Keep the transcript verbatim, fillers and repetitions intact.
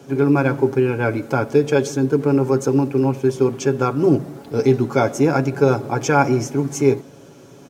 de mare acoperire realitate. Ceea ce se întâmplă în învățământul nostru este orice, dar nu educație, adică acea instrucție